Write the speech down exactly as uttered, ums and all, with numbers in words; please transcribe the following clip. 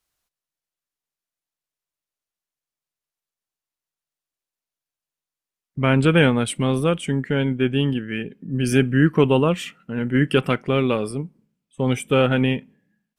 Bence de yanaşmazlar çünkü hani dediğin gibi bize büyük odalar, hani büyük yataklar lazım. Sonuçta hani